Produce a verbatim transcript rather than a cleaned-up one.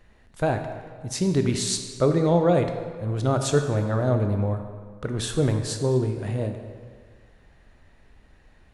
In fact, it seemed to be spouting all right and was not circling around anymore, but was swimming slowly ahead.